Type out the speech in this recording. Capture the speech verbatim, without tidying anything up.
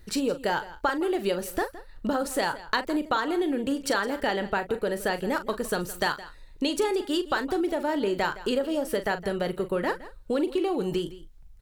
G యొక్క పన్నుల వ్యవస్థ బహుశా అతని పాలన నుండి చాలా కాలం పాటు కొనసాగిన ఒక సంస్థ, నిజానికి పంతొమ్మిదవ లేదా ఇరవయ్యవ శతాబ్దం వరకు కూడా ఉనికిలో ఉంది.